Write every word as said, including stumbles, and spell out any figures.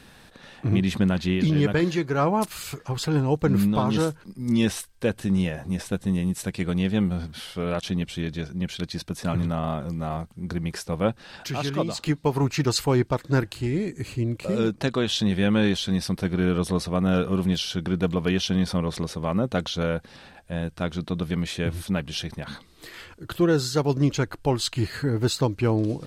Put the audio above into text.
Mieliśmy nadzieję, że... I nie jednak... będzie grała w Australian Open w no, parze? Niestety nie. Niestety nie. Nic takiego nie wiem. Raczej nie przyjedzie, nie przyleci specjalnie na, na gry mixtowe. Czy A Zieliński szkoda. powróci do swojej partnerki Chinki? Tego jeszcze nie wiemy. Jeszcze nie są te gry rozlosowane. Również gry deblowe jeszcze nie są rozlosowane. Także, także to dowiemy się w najbliższych dniach. Które z zawodniczek polskich wystąpią